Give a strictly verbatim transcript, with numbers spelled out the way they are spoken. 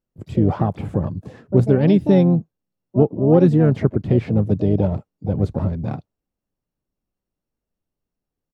to hopped from. Was there anything, what, what is your interpretation of the data that was behind that?